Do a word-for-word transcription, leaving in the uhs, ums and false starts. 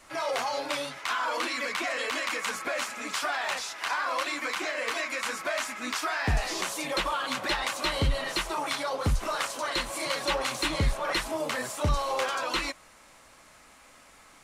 No, homie, I don't even get it. Niggas is basically trash. I don't even get it. Niggas is basically trash. You see the body bags laying in the studio. It's blood, sweat, and tears. All these years, but it's moving slow. I don't even